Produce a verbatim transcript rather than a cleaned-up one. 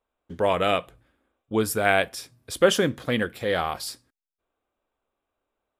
brought up was that, especially in planar chaos,